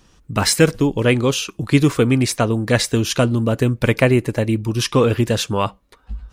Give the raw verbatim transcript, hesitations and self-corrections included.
Baztertu, oraingoz, ukitu feministadun gazte euskaldun baten prekarietateri buruzko egitasmoa.